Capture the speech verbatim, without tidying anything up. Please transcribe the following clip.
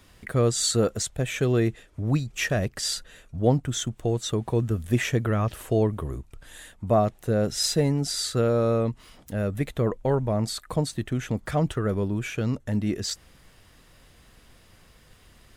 because uh, especially we Czechs want to support so-called the Visegrad Four group. But uh, since uh, uh, Viktor Orban's constitutional counter-revolution and the